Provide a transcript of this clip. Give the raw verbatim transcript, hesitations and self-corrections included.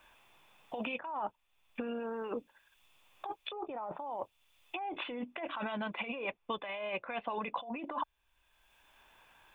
거기가 그 서쪽이라서 해 질 때 가면은 되게 예쁘대. 그래서 우리 거기도